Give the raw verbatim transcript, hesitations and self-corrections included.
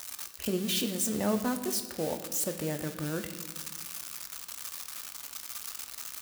"Pity she doesn't know about this pool," said the other bird.